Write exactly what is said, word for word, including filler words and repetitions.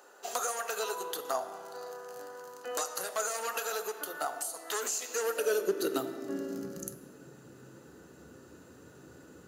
ప్రేమగా ఉండగలుగుతున్నాం, భద్రమగా ఉండగలుగుతున్నాం, సంతోషంగా ఉండగలుగుతున్నాం.